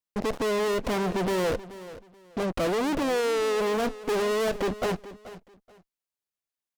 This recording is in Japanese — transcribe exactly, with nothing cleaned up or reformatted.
そういう感じで、なんか夜になってようやく